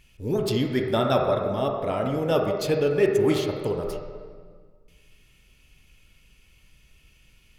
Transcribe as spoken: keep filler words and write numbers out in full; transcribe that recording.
હું જીવવિજ્ઞાનના વર્ગમાં પ્રાણીઓના વિચ્છેદનને જોઈ શકતો નથી.